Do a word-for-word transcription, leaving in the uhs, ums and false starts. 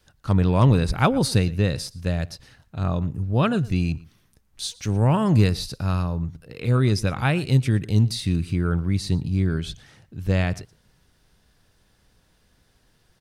coming along with this. I will say this, that um, one of the strongest um, areas that I entered into here in recent years that